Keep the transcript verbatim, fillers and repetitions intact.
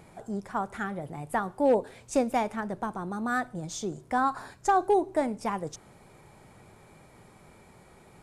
依靠他人来照顾。现在他的爸爸妈妈年事已高，照顾更加的